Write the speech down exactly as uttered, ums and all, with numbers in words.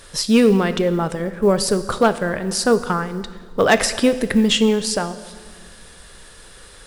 You, my dear mother, who are so clever and so kind, will execute the commission yourself.